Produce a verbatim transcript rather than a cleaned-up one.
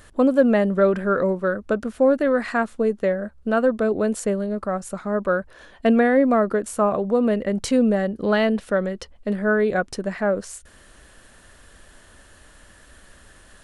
One of the men rowed her over, but before they were halfway there, another boat went sailing across the harbour, and Mary Margaret saw a woman and two men land from it and hurry up to the house.